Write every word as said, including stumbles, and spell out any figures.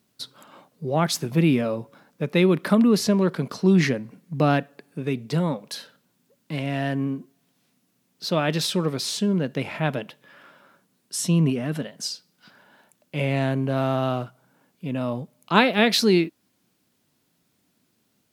watch the video, that they would come to a similar conclusion, but they don't. And so I just sort of assume that they haven't seen the evidence. And, uh, you know, I actually...